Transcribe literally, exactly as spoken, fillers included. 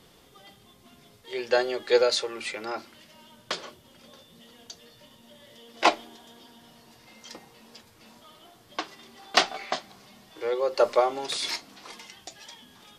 y el daño queda solucionado. Luego tapamos